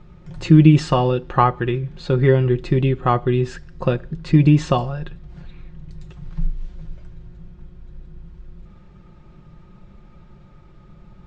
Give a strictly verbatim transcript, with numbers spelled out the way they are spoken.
two D solid property. So here under two D properties, click two D solid.